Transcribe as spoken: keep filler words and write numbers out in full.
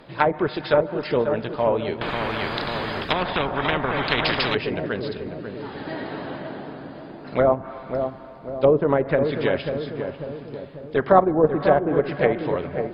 hyper-successful children to call you. Also, remember who paid your tuition to Princeton. Well, well, those are my ten suggestions. They're probably worth exactly what you paid for them.